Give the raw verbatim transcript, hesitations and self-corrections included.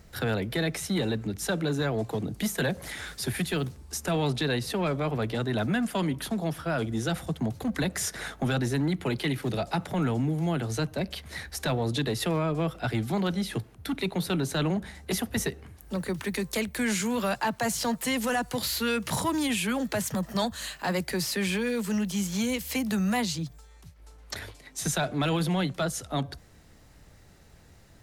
à travers la galaxie à l'aide de notre sable laser ou encore de notre pistolet. Ce futur Star Wars Jedi Survivor va garder la même formule que son grand frère avec des affrontements complexes envers des ennemis pour lesquels il faudra apprendre leurs mouvements et leurs attaques. Star Wars Jedi Survivor arrive vendredi sur toutes les consoles de salon et sur P C. Donc plus que quelques jours à patienter. Voilà pour ce premier jeu. On passe maintenant avec ce jeu, vous nous disiez, fait de magie. C'est ça. Malheureusement, il passe un